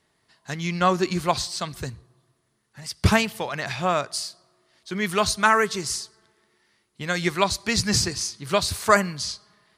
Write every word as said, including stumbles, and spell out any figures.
And you know that you've lost something. And it's painful and it hurts. Some of you have lost marriages. You know, you've lost businesses. You've lost friends.